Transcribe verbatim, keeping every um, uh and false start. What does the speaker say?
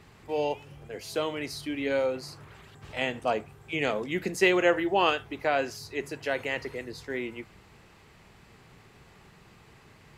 people, and there's so many studios, and like, you know, you can say whatever you want because it's a gigantic industry, and you